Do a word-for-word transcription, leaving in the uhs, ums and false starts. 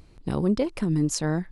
No one did come in, sir.